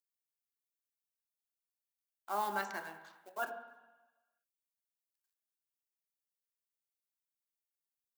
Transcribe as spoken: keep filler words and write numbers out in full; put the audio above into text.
آه مثلًا، وبرضه